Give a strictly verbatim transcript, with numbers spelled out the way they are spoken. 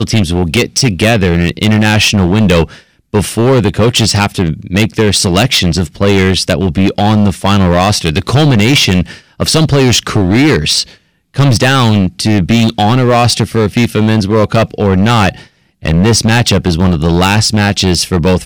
teams will get together in an international window before the coaches have to make their selections of players that will be on the final roster. The culmination of some players' careers comes down to being on a roster for a FIFA Men's World Cup or not. And this matchup is one of the last matches for both